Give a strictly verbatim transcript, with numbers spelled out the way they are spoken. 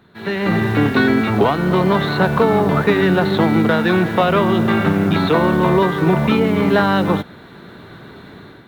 Cuando nos acoge la sombra de un farol y solo los murciélagos